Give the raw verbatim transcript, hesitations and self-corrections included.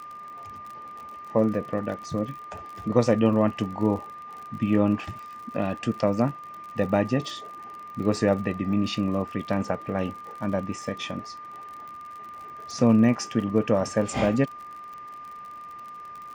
hold the product, sorry, because I don't want to go beyond uh, two thousand, the budget, because we have the diminishing law of returns applying under these sections. So next we'll go to our sales budget.